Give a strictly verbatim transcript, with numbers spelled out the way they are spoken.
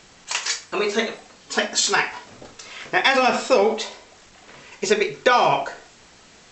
and we take, take the snap. Now as I thought, it's a bit dark